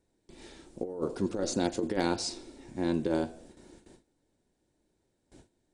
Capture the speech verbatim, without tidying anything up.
or compressed natural gas, and uh,